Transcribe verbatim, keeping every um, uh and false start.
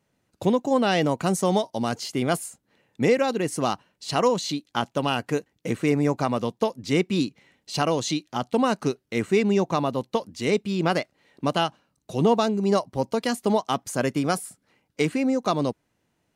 このコーナーへの感想もお待ちしています。メールアドレスは社労士アットマーク エフエム 横浜 ドット ジェーピー 社労士アットマーク エフエム 横浜 ドット ジェーピー まで。またこの番組のポッドキャストもアップされています。 エフエム 横浜の